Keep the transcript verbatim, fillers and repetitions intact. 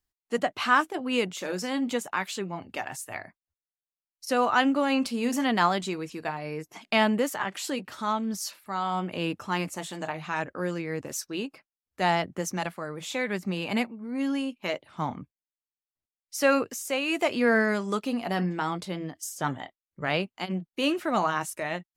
that the path that we had chosen just actually won't get us there. So I'm going to use an analogy with you guys. And this actually comes from a client session that I had earlier this week that this metaphor was shared with me, and it really hit home. So say that you're looking at a mountain summit, right? And being from Alaska,